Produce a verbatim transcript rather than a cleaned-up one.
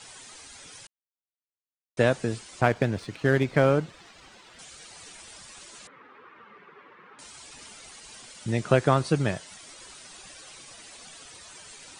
step is type in the security code. And then click on submit.